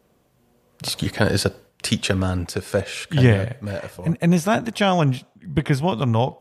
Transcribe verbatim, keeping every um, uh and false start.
You can't, it's a teach a man to fish kind yeah. of metaphor. And, and is that the challenge? Because what they're not